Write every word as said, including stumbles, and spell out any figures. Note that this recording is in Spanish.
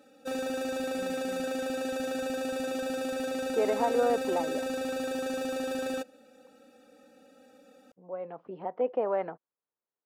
¿Quieres algo de playa? Bueno, fíjate que, bueno,